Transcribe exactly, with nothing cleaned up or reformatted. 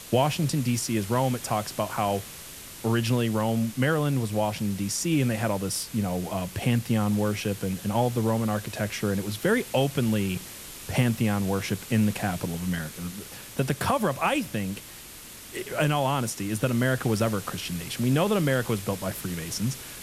Washington, D C is Rome. It talks about how originally Rome, Maryland was Washington, D C, and they had all this, you know, uh, pantheon worship and, and all of the Roman architecture, and it was very openly pantheon worship in the capital of America. That the cover-up, I think, in all honesty, is that America was ever a Christian nation. We know that America was built by Freemasons.